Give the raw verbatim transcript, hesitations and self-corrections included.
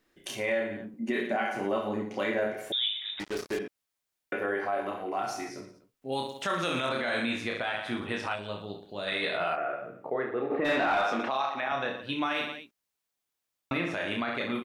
can get back to the level he played at before. He just didn't at a very high level last season. Well, in terms of another guy who needs to get back to his high level of play, uh, Corey Littleton, uh, some talk now that he might, on the inside, he might get moved